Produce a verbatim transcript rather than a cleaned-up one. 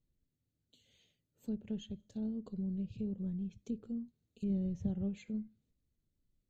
Fue proyectado como un eje urbanístico y de desarrollo